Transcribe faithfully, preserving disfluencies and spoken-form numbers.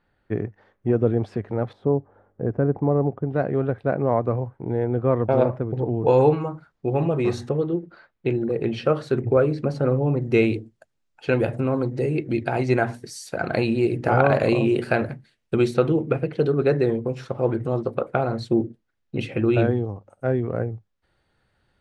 إيه، يقدر يمسك نفسه. إيه، تالت مرة ممكن لا، يقول لك لا نقعد اهو ن- نجرب زي ما انت اه بتقول. وهم وهم بيصطادوا ال- الشخص الكويس مثلا وهو متضايق، عشان بيعرف ان هو متضايق بيبقى عايز ينفس عن اي تع... اه اه اي خنقه. فبيصطادوه. بفكرة دول بجد ما بيكونش صحاب، بيكونوا اصدقاء فعلا سوء، مش حلوين. ايوه ايوه ايوه.